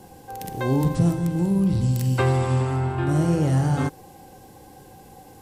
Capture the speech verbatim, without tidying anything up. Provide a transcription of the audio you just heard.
upang muli